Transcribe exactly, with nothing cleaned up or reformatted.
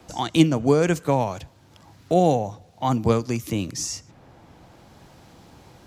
in the Word of God or on worldly things.